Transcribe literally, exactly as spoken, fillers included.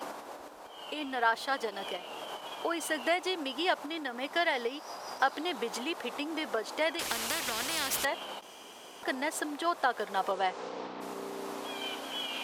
एह् निराशाजनक ऐ। होई सकदा ऐ जे मिगी अपने नमें घरै लेई अपने बिजली फिटिंग दे बजटै दे अंदर रौह्ने आस्तै कन्नै समझौता करना पवै।